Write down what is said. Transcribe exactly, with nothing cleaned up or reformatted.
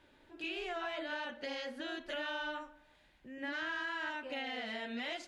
ki oj la te zutra na ke mesh